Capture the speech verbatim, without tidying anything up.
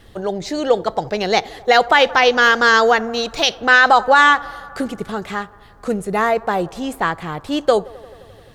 ลงชื่อลงกระป๋องไปงั้นแหละแล้วไปไปมามาวันนี้เทคมาบอกว่าคุณกิติพรคะคุณจะได้ไปที่สาขาที่โต